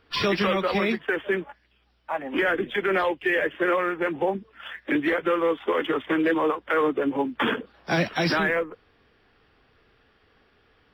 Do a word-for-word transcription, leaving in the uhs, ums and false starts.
Children okay? Yeah, the children are okay. I sent all of them home, and the adults also, I just sent them all, all of them home. I, I see. Now I have,